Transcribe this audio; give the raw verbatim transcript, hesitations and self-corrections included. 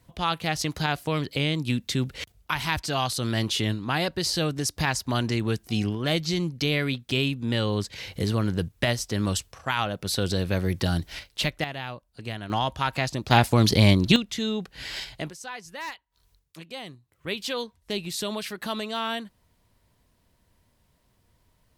podcasting platforms and YouTube. I have to also mention my episode this past Monday with the legendary Gabe Mills is one of the best and most proud episodes I've ever done. Check that out, again, on all podcasting platforms and YouTube. And besides that, again, Rachel, thank you so much for coming on.